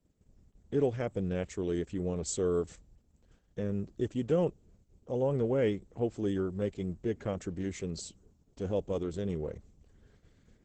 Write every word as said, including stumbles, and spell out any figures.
it'll happen naturally if you want to serve. And if you don't, along the way, hopefully you're making big contributions to help others anyway.